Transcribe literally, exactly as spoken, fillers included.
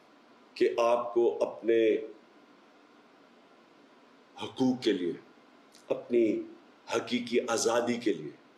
कि आपको अपने हकूक के लिए, अपनी हकीकी आज़ादी के लिए